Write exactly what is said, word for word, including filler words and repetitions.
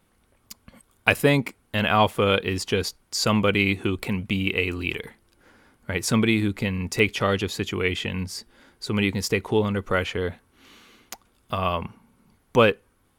I think an alpha is just somebody who can be a leader, right? Somebody who can take charge of situations, somebody who can stay cool under pressure. Um, but